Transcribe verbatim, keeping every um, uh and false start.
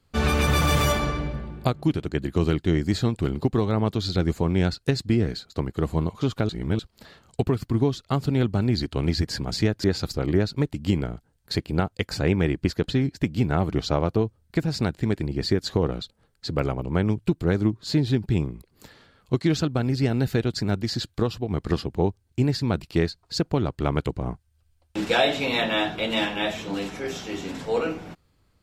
Ακούτε το κεντρικό δελτίο ειδήσεων του ελληνικού προγράμματος της ραδιοφωνίας ες μπι ες. Στο μικρόφωνο Χρήστος Καλσίμελς. Ο Πρωθυπουργός Άνθονι Αλμπανίζη τονίζει τη σημασία της Αυστραλίας με την Κίνα. Ξεκινά εξαήμερη επίσκεψη στην Κίνα αύριο Σάββατο και θα συναντηθεί με την ηγεσία της χώρας, συμπεριλαμβανομένου του Προέδρου Σιν Τζινπίνγκ. Ο κ. Αλμπανίζη ανέφερε ότι συναντήσεις πρόσωπο με πρόσωπο είναι σημαντικές σε πολλαπλά μέτωπα.